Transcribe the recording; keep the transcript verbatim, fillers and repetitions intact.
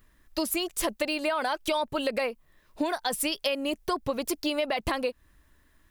ਤੁਸੀਂ ਛੱਤਰੀ ਲਿਆਉਣਾ ਕਿਉਂ ਭੁੱਲ ਗਏ? ਹੁਣ ਅਸੀਂ ਇੰਨ੍ਹੀ ਧੁੱਪ ਵਿੱਚ ਕਿਵੇਂ ਬੈਠਾਂਗੇ?